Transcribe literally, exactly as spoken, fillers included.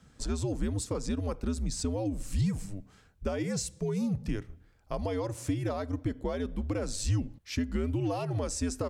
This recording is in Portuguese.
resolvemos fazer uma transmissão ao vivo da Expo Inter, a maior feira agropecuária do Brasil, chegando lá numa sexta